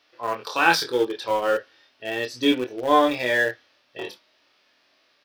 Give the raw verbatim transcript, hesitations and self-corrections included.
on classical guitar, and it's a dude with long hair, and it's